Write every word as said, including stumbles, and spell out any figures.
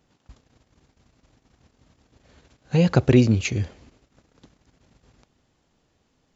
а я капризничаю